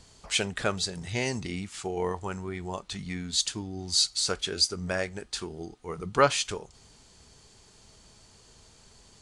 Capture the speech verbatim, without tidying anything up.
option comes in handy for when we want to use tools such as the magnet tool or the brush tool.